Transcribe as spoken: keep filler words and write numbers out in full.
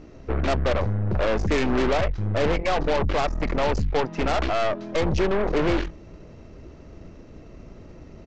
ነበረው ስቲሪንግ ዊል ላይ ይሄኛው ሞር ፕላስቲክ ነው ስፖርቲና ኢንጂኑ ይሄ